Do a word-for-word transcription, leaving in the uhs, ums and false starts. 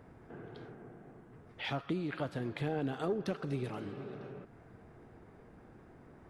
حقيقة كان أو تقديرا.